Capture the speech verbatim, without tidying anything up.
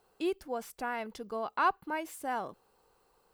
It was time to go up myself.